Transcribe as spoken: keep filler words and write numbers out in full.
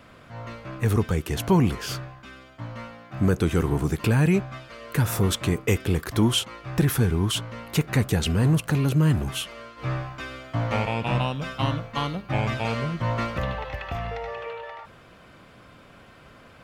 Ευρωπαϊκές πόλεις. Με τον Γιώργο Βουδικλάρη, καθώς και εκλεκτούς, τρυφερούς και κακιασμένους καλεσμένους.